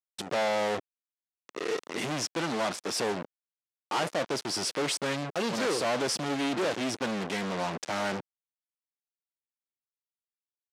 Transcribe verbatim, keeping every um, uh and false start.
ball. He's been in a lot of stuff. So I thought this was his first thing I when too. I saw this movie, but he's been in the game a long time.